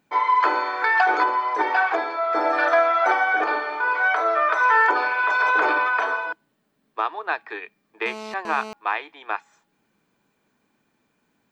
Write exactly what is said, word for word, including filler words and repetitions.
まもなく列車が参ります。